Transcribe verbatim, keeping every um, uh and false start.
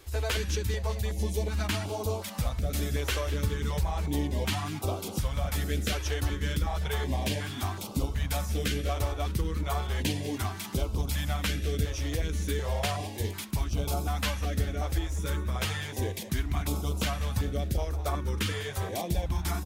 Se la frecce tipo un diffusore da popolo. Trattasi le storie dei romani novanta. Solo a ripensarci mi viene la tremavella. Novità assoluta, roda attorno alle mura. Del coordinamento dei C S O A. E poi c'era una cosa che era fissa in paese. Per Manuto Zaro si do a Porta Portese. All'epoca